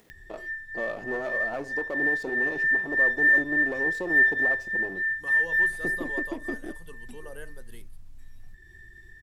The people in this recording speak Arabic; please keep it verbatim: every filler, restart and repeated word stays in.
اه احنا عايز تتوقع مين هيوصل النهائي. شوف محمد عبدان قال مين اللي هيوصل وخد العكس تماما. ما هو بص يا اسطى، هو توقع اللي هياخد البطوله ريال مدريد.